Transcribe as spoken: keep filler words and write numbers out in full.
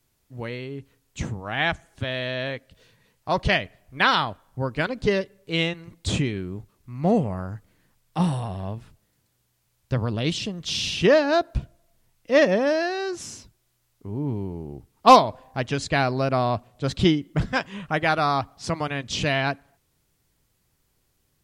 way traffic. Okay, now we're going to get into more of the relationship is... Ooh. Oh, I just got a little... Just keep... I got uh, someone in chat.